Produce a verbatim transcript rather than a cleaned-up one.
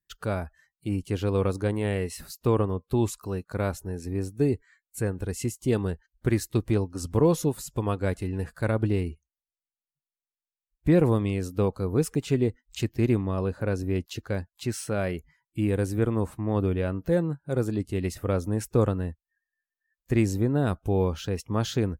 и, тяжело разгоняясь в сторону тусклой красной звезды центра системы, приступил к сбросу вспомогательных кораблей. Первыми из дока выскочили четыре малых разведчика «Чисай» и, развернув модули антенн, разлетелись в разные стороны. Три звена по шесть машин